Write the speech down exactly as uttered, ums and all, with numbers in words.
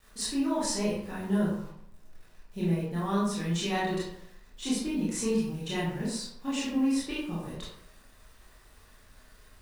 It's for your sake, I know. He made no answer, and she added, She's been exceedingly generous. Why shouldn't we speak of it?